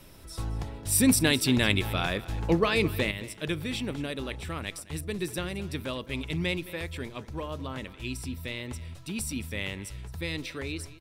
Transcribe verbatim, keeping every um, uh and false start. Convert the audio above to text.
Since nineteen ninety-five, Orion Fans, a division of Knight Electronics, has been designing, developing, and manufacturing a broad line of A C fans, D C fans, fan trays,